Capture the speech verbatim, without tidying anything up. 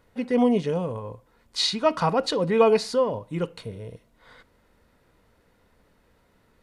하기 때문이죠. 지가 가봤자 어딜 가겠어. 이렇게.